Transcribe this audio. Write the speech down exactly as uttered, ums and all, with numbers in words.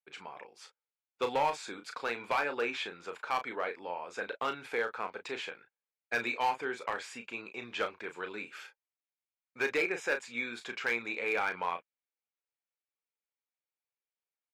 models. The lawsuits claim violations of copyright laws and unfair competition, and the authors are seeking injunctive relief. The datasets used to train the A I model